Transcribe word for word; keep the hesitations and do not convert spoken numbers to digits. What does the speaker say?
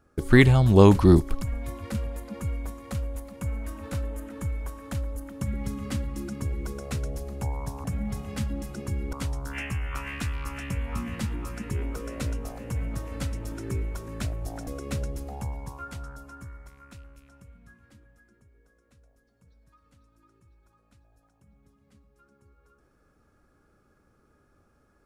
the Friedhelm Loh group.